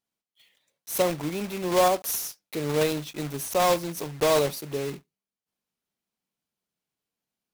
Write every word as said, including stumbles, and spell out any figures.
Some grinding rocks can range in the thousands of dollars a day.